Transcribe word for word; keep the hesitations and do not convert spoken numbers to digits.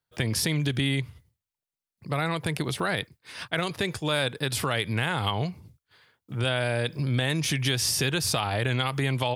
things seem to be, but I don't think it was right. I don't think that it's right now that men should just sit aside and not be involved